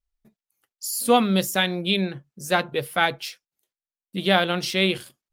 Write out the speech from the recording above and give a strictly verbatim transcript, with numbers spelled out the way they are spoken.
سم سنگین زد به فک. دیگه الان شیخ